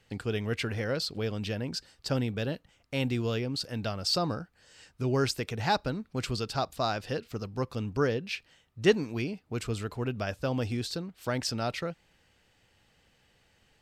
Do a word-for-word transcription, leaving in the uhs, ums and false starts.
including Richard Harris, Waylon Jennings, Tony Bennett, Andy Williams, and Donna Summer. The Worst That Could Happen, which was a top five hit for the Brooklyn Bridge. Didn't We, which was recorded by Thelma Houston, Frank Sinatra,